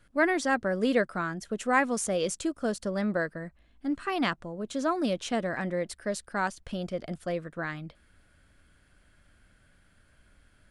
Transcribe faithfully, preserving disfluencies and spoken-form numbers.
Runners-up are Liederkranz, which rivals say is too close to Limburger, and Pineapple, which is only a cheddar under its crisscrossed, painted, and flavored rind.